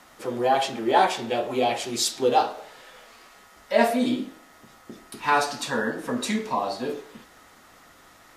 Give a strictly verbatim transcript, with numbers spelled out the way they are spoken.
from reaction to reaction that we actually split up. Fe has to turn from two positive